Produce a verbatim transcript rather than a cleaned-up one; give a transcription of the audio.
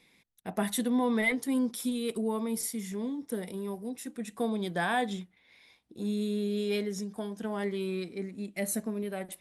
A partir do momento em que o homem se junta em algum tipo de comunidade e eles encontram ali, ele- essa comunidade